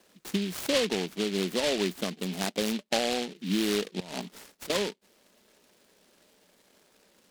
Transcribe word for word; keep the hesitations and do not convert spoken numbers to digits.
to circles where there's always something happening all year long. So